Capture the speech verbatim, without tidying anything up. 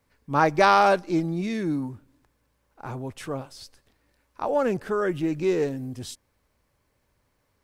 My God, in you I will trust. I want to encourage you again to